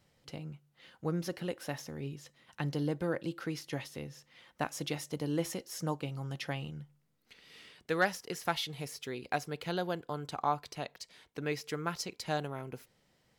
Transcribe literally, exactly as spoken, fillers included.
whimsical accessories, and deliberately creased dresses that suggested illicit snogging on the train. The rest is fashion history, as Michela went on to architect the most dramatic turnaround of